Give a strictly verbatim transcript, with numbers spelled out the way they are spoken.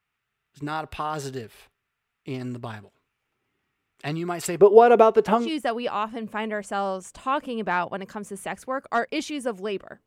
It's not a positive in the Bible. And you might say, but what about the tongue? Issues that we often find ourselves talking about when it comes to sex work are issues of labor.